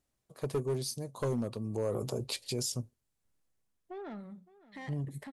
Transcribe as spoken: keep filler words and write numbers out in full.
kategorisine koymadım bu arada açıkçası. Ha. Ha, Hı.